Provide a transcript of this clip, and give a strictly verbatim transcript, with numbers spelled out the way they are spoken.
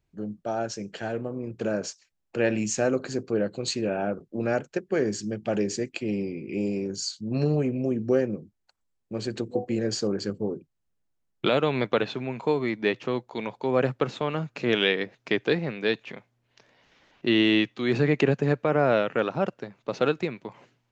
en paz, en calma, mientras realiza lo que se podría considerar un arte, pues me parece que es muy, muy bueno. No sé tú qué opinas sobre ese hobby. Claro, me parece un buen hobby. De hecho, conozco varias personas que le que tejen, de hecho. Y tú dices que quieres tejer para relajarte, pasar el tiempo.